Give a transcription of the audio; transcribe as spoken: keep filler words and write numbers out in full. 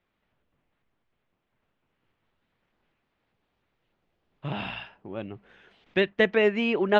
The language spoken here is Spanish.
Ah, bueno. Pe- te pedí una